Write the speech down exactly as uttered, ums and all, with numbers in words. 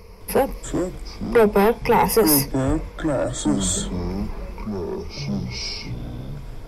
for proper classes. Proper classes.